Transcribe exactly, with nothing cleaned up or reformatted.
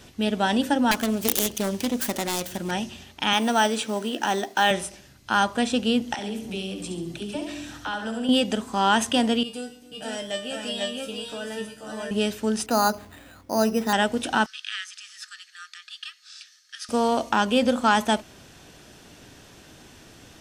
मेहरबानी फरमाकर मुझे एक यौम की रुखसत अनायत फरमाएं। ऐन नवाजिश होगी अल अर्ज़, आपका शागिर्द अलिफ बे जीम। ठीक है, आप लोगों ने ये दरख्वास्त के अंदर ये जो लगे होते हैं ये सेमीकोलन और ये फुल स्टॉप और ये सारा कुछ आपने एज इट इज इसको लिखना होता है। ठीक है, इसको आगे दरख्वास्त आप